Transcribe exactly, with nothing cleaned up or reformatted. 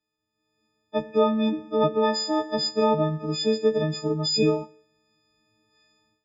Actualment, la plaça es troba en procés de transformació.